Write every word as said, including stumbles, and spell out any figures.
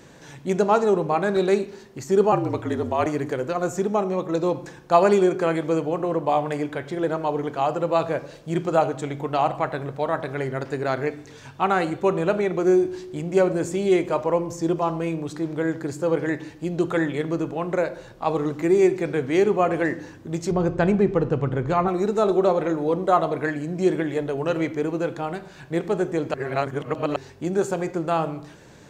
இந்த மாதிரி ஒரு மனநிலை சிறுபான்மை மக்களிடம் மாறி இருக்கிறது. ஆனால் சிறுபான்மை மக்கள் ஏதோ கவலையில் இருக்கிறார்கள் என்பது போன்ற ஒரு பாவனையில் கட்சிகளிடம் அவர்களுக்கு ஆதரவாக இருப்பதாக சொல்லிக்கொண்டு ஆர்ப்பாட்டங்கள் போராட்டங்களை நடத்துகிறார்கள். ஆனால் இப்போ நிலைமை என்பது இந்தியாவின் இந்த சிஏக்கு அப்புறம் சிறுபான்மை முஸ்லீம்கள், கிறிஸ்தவர்கள், இந்துக்கள் என்பது போன்ற அவர்களுக்கு இடையே இருக்கின்ற வேறுபாடுகள் நிச்சயமாக தனிமைப்படுத்தப்பட்டிருக்கு. ஆனால் இருந்தாலும் கூட அவர்கள் ஒன்றானவர்கள், இந்தியர்கள் என்ற உணர்வை பெறுவதற்கான நிர்பந்தத்தில் தருகிறார்கள். இந்த சமயத்தில் தான்